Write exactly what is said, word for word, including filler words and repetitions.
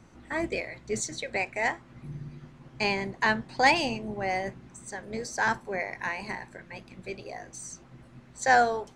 Hi there, this is Rebecca, and I'm playing with some new software I have for making videos. So